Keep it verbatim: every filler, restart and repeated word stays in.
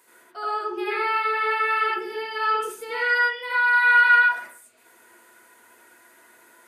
O gnadenloosste nacht.